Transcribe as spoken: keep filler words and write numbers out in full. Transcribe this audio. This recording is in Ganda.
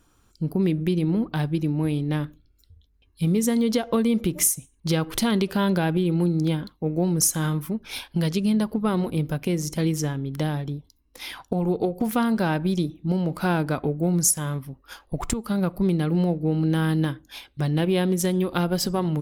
nkumi bbiri mu abiri mu ena. Emizannyo gya Olympics gya kutandika nga abiri mu nnya ogw'omusanvu nga gigenda kubaamu empaka ezitali za midaali. Olwo okuva nga abiri mu mukaaga ogw'omusanvu okutuuka nga kkumi na lumu ogw'omunaana, bannabyamizannyo abasoba mu